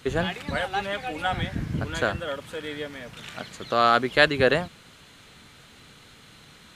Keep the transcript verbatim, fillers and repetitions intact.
पूना में। अच्छा, अंदर हड़पसर एरिया में। अच्छा, तो अभी क्या दिखा रहे हैं?